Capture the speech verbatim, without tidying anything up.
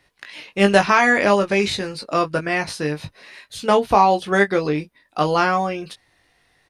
In the higher elevations of the massif, snow falls regularly, allowing